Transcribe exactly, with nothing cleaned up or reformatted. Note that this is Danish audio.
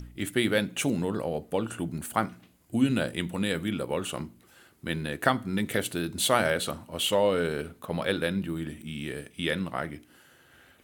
F B vandt to nul over Boldklubben Frem, uden at imponere vildt og voldsomt. Men øh, kampen den kastede den sejr af sig, og så øh, kommer alt andet jo i, i, i anden række.